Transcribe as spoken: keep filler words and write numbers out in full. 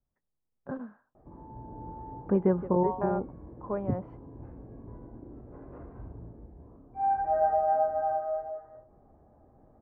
Pois eu vou. Você já conhece.